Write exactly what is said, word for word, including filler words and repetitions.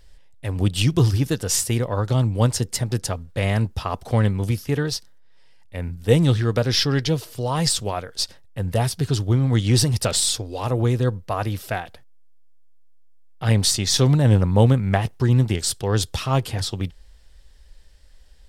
And would you believe that the state of Oregon once attempted to ban popcorn in movie theaters? And then you'll hear about a shortage of fly swatters, and that's because women were using it to swat away their body fat. I am Steve Silverman, and in a moment, Matt Breen of the Explorers podcast will be